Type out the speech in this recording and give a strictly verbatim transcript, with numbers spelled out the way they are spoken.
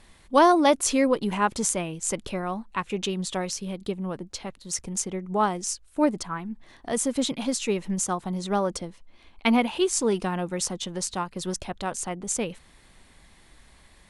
"Well, let's hear what you have to say," said Carol, after James Darcy had given what the detectives considered was, for the time, a sufficient history of himself and his relative, and had hastily gone over such of the stock as was kept outside the safe.